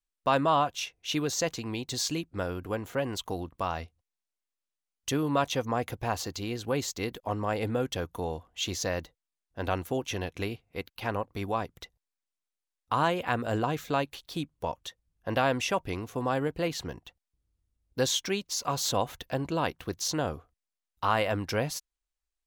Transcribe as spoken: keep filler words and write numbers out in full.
By March, she was setting me to sleep mode when friends called by. Too much of my capacity is wasted on my Emoto core, she said, and unfortunately it cannot be wiped. I am a lifelike keep-bot, and I am shopping for my replacement. The streets are soft and light with snow. I am dressed